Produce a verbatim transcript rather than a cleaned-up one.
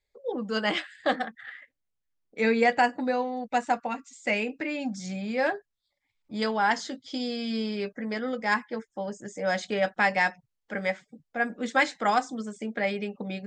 Tudo, né. Eu ia estar com o meu passaporte sempre em dia, e eu acho que o primeiro lugar que eu fosse, assim, eu acho que eu ia pagar pra minha f pra os mais próximos, assim, pra irem comigo